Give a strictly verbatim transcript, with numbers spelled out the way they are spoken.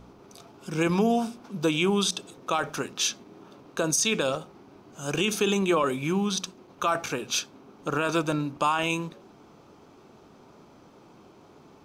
Remove the used cartridge. Consider refilling your used cartridge rather than buying